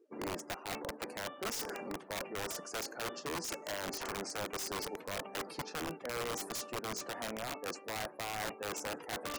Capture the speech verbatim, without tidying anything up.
is the hub of the campus. You've got your success coaches and student services. We've got the kitchen areas for students to hang out. There's Wi-Fi, there's a cafeteria.